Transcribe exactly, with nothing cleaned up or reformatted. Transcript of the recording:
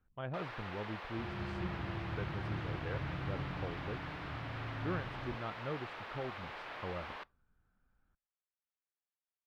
"My husband will be pleased to see you," said Missus Adair, rather coldly. Durrance did not notice the coldness, however.